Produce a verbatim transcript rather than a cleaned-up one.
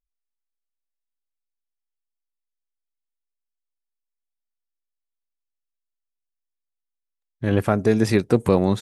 En el elefante del desierto podemos